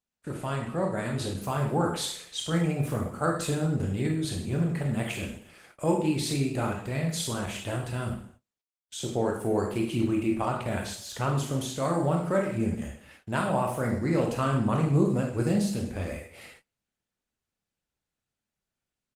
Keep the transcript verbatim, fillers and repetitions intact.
For fine programs and fine works springing from cartoon, the news, and human connection. odc.dance slash downtown. Support for K Q E D podcasts comes from Star One Credit Union, now offering real-time money movement with Instant Pay.